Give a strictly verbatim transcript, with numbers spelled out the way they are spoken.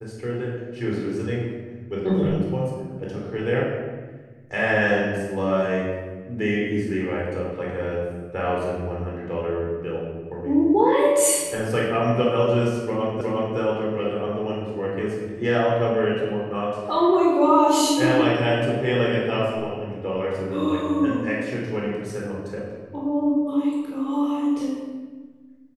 Sister there, she was visiting with her Mhm. friends once. I took her there, and, like, they easily racked up, like, a thousand one hundred dollar bill for me. What? And it's like, I'm the eldest, bro I'm I'm the elder brother, I'm the one who's working, it's like, "Yeah, I'll cover it," and whatnot. Oh my gosh. And, like, I had to pay, like, a thousand one hundred dollars and then, like, an extra twenty percent of tip. Oh my god.